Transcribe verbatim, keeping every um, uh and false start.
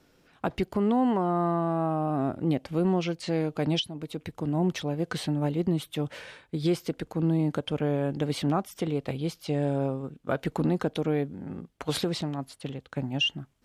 Опекуном, нет, вы можете, конечно, быть опекуном человека с инвалидностью. Есть опекуны, которые до восемнадцати лет, а есть опекуны, которые после восемнадцати лет, конечно.